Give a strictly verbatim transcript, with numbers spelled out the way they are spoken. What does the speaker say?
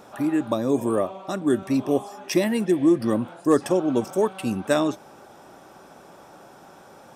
repeated by over a hundred people chanting the Rudram for a total of fourteen thousand.